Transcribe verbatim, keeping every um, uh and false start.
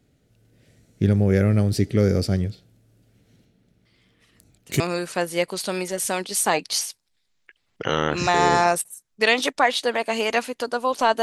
E lo movieron a un ciclo de dos años. Então eu fazia customização de sites. Ah, sim. Mas grande parte da minha carreira foi toda voltada